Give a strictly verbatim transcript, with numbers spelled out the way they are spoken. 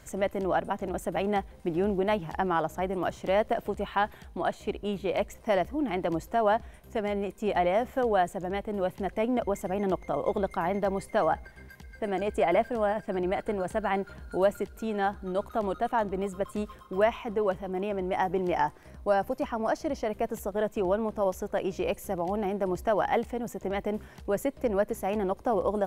خمسمائة وأربعة وسبعين مليون جنيه. أما على صعيد المؤشرات فتح مؤشر إي جي إكس ثلاثين عند مستوى ثمانية آلاف وسبعمائة واثنين وسبعين نقطة، وأغلق عند مستوى ثمانية آلاف وثمانمائة وسبعة وستين نقطة، مرتفعا بنسبة واحد فاصلة ثمانية بالمئة. وفتح مؤشر الشركات الصغيرة والمتوسطة إي جي إكس سبعين عند مستوى ألف وستمائة وستة وتسعين نقطة، وأغلق